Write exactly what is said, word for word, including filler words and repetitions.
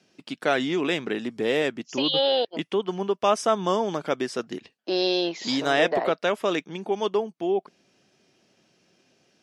que caiu, lembra? Ele bebe tudo. Sim. E todo mundo passa a mão na cabeça dele. Isso. E na verdade. época até eu falei, me incomodou um pouco.